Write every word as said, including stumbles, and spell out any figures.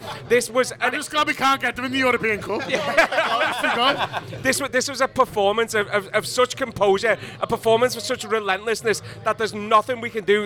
This was. I'm just glad we can't get them in the European Cup. Yeah. this was this was a performance of, of, of such composure, a performance with such relentlessness that there's nothing we can do